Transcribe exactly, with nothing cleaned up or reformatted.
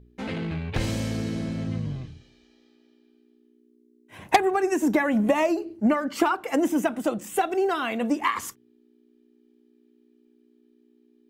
Hey everybody, this is Gary Vaynerchuk, and this is episode seventy-nine of the Ask